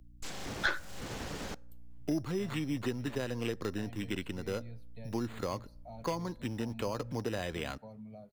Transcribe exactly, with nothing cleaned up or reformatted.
ഉഭയജീവി ജന്തുജാലങ്ങളെ പ്രതിനിധീകരിക്കുന്നത് bullfrog, common Indian Todd മുതലായവയാണ്.